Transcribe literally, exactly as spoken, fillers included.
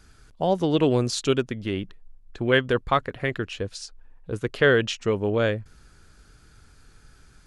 All the little ones stood at the gate to wave their pocket handkerchiefs as the carriage drove away.